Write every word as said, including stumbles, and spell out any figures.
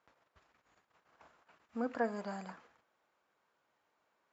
мы проверяли